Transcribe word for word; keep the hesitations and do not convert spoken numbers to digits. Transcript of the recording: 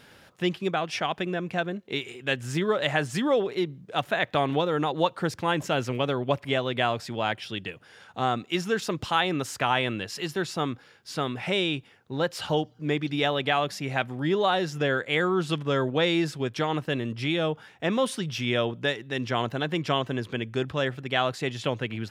thinking about shopping them, Kevin. It, it, that's zero. It has zero effect on whether or not what Chris Klein says and whether what the L A Galaxy will actually do. Um, is there some pie in the sky in this? Is there some some hey, let's hope maybe the L A Galaxy have realized their errors of their ways with Jonathan and Gio, and mostly Gio th- than Jonathan. I think Jonathan has been a good player for the Galaxy. I just don't think he was